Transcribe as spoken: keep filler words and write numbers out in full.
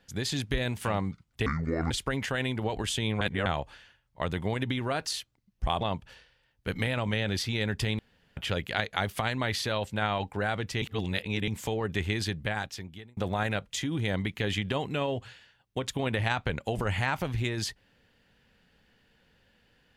This has been from day one, spring training to what we're seeing right now. Are there going to be ruts? Problem. But man, oh man, is he entertaining. Like I, I find myself now gravitating forward to his at-bats and getting the lineup to him because you don't know what's going to happen. Over half of his